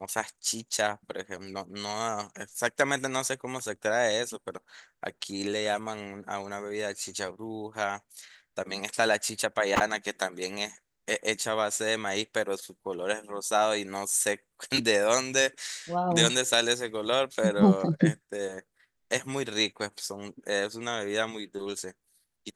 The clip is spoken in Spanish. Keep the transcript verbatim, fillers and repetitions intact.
famosas chichas, por ejemplo. No, no, exactamente no sé cómo se trae eso, pero aquí le llaman a una bebida chicha bruja. También está la chicha payana, que también es, es hecha a base de maíz, pero su color es rosado y no sé de dónde, de Wow. dónde sale ese color, pero este es muy rico, es, son- es una bebida muy dulce.